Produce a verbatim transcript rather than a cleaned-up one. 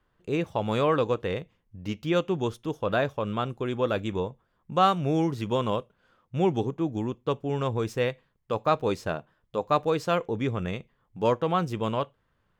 এই সময়ৰ লগতে দ্বিতীয়টো বস্তু সদায় সন্মান কৰিব লাগিব বা মোৰ জীৱনত মোৰ বহুতো গুৰুত্বপূৰ্ণ হৈছে টকা-পইচা টকা-পইচাৰ অবিহনে বৰ্তমান জীৱনত